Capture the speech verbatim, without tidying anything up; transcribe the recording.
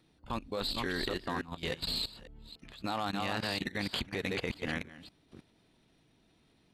Punkbuster is on yes. If it's not on yes, you're gonna keep getting kicked in.